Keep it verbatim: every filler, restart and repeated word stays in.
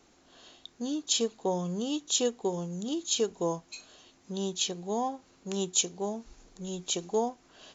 Ничего, ничего, ничего, ничего, ничего, ничего,